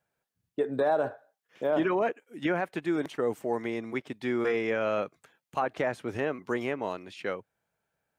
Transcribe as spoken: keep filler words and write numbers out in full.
getting data. Yeah. You know what? You have to do intro for me, and we could do a uh, podcast with him. Bring him on the show.